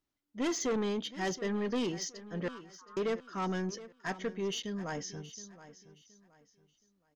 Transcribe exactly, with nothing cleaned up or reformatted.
This image has been released under Creative Commons Attribution License.